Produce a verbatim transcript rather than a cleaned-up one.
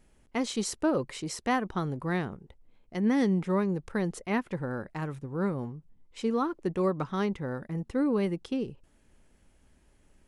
As she spoke, she spat upon the ground, and then, drawing the prince after her out of the room, she locked the door behind her and threw away the key.